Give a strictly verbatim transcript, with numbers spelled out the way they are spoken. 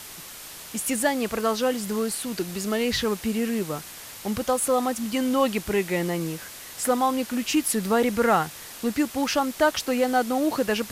Истязания продолжались двое суток, без малейшего перерыва. Он пытался ломать мне ноги, прыгая на них. Сломал мне ключицу и два ребра. Лупил по ушам так, что я на одно ухо даже